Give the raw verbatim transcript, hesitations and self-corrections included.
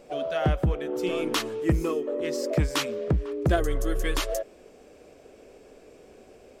He'll die for the team, you know it's Kazim. Darren Griffiths.